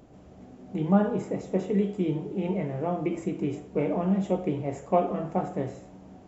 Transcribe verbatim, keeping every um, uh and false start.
demand is especially keen in and around big cities where online shopping has caught on fastest